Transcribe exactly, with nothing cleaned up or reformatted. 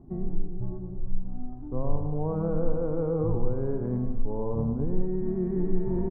somewhere waiting for me.